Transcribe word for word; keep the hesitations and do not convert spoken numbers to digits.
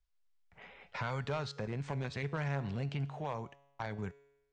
How does that infamous Abraham Lincoln quote, "I would